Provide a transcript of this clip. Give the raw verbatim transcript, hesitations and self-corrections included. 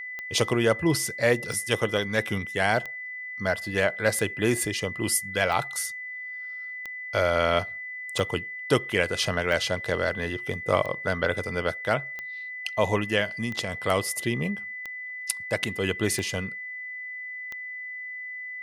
és akkor ugye a plusz egy, az gyakorlatilag nekünk jár, mert ugye lesz egy PlayStation Plus Deluxe, csak hogy tökéletesen meg lehessen keverni egyébként az embereket a nevekkel, ahol ugye nincsen cloud streaming, tekintve, hogy a PlayStation